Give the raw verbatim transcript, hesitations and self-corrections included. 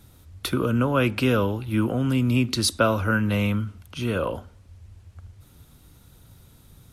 To annoy Gil, you only need to spell her name Jill.